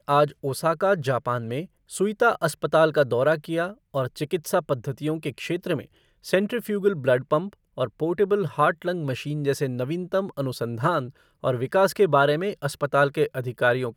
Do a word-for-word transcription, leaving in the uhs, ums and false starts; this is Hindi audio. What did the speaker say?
आज ओसाका, जापान में सुइता अस्पताल का दौरा किया और चिकित्सा पद्धतियों के क्षेत्र में सेंट्रीफ्यूगल ब्लड पंप और पोर्टेबल हार्ट लंग मशीन जैसे नवीनतम अनुसंधान और विकास के बारे में अस्पताल के अधिकारियों